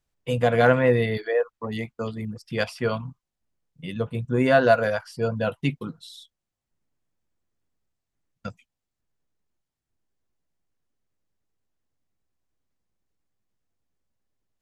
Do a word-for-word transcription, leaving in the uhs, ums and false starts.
encargarme de ver proyectos de investigación, y lo que incluía la redacción de artículos.